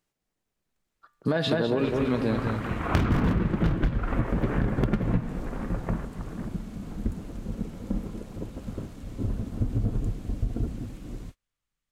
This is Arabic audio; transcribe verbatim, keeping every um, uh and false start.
ماشي، ده بقول لك فيلم تاني.